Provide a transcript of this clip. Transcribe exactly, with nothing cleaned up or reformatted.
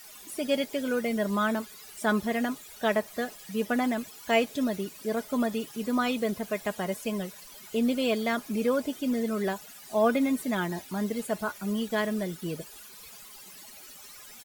സിഗരറ്റുകളുടെ നിർമ്മാണം, സംഭരണം, കടത്ത്, വിപണനം, കയറ്റുമതി, ഇറക്കുമതി, ഇതുമായി ബന്ധപ്പെട്ട പരസ്യങ്ങൾ എന്നിവയെല്ലാം നിരോധിക്കുന്നതിനുള്ള ഓർഡിനൻസിനാണ് മന്ത്രിസഭ അംഗീകാരം നൽകിയത്.